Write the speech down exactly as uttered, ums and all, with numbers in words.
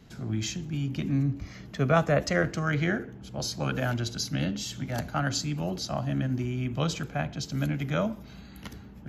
So we should be getting to about that territory here. So I'll slow it down just a smidge. We got Connor Siebold, saw him in the blister pack just a minute ago.